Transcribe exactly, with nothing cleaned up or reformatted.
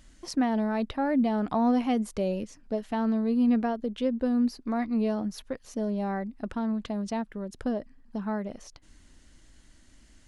In this manner I tarred down all the headstays, but found the rigging about the jib booms, martingale, and spritsail yard, upon which I was afterwards put, the hardest.